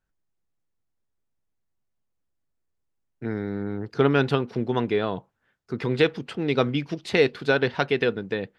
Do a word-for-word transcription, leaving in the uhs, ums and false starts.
음 그러면 전 궁금한 게요. 그 경제부총리가 미 국채에 투자를 하게 되었는데